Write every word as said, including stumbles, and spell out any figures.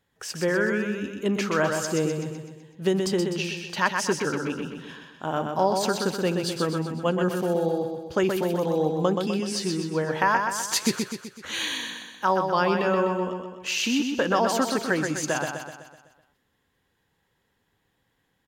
Very interesting vintage taxidermy. Uh, all sorts of things from wonderful, playful little monkeys who wear hats to albino sheep and all sorts of crazy stuff.